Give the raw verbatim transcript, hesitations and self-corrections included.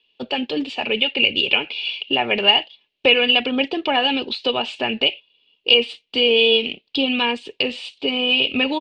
tanto el desarrollo que le dieron, la verdad, pero en la primera temporada me gustó bastante. Este, ¿quién más? Este, me